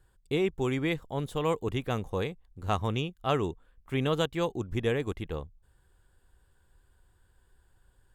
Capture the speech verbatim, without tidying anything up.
এই পৰিৱেশ অঞ্চলৰ অধিকাংশই ঘাঁহনি আৰু তৃণজাতীয় উদ্ভিদেৰে গঠিত।